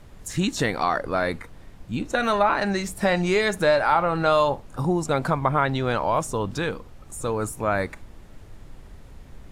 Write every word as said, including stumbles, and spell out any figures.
teaching art. Like, you've done a lot in these ten years that I don't know who's gonna come behind you and also do. So it's like,